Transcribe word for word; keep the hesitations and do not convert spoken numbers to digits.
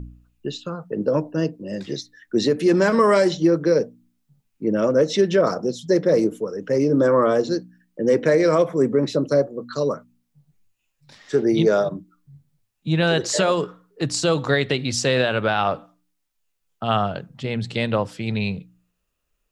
Just talking. Don't think, man. Just because if you memorize, you're good. You know, that's your job. That's what they pay you for. They pay you to memorize it, and they pay you to hopefully bring some type of a color to the. You, um, you know, it's so it's so great that you say that about uh, James Gandolfini.